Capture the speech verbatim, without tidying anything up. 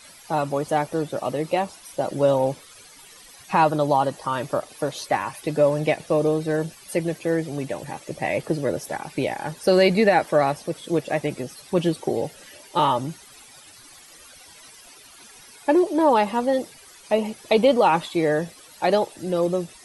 uh, voice actors or other guests that will have an allotted time for, for staff to go and get photos or signatures, and we don't have to pay because we're the staff. Yeah. So they do that for us, which, which I think is, which is cool. Um, I don't know. I haven't, I, I did last year. I don't know the